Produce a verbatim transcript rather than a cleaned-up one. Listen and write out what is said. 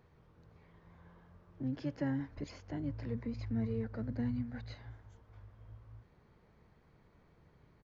Никита перестанет любить Марию когда-нибудь.